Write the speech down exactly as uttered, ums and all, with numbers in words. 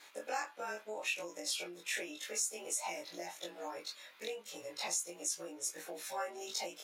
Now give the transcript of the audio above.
The blackbird watched all this from the tree, twisting its head left and right, blinking and testing its wings before finally taking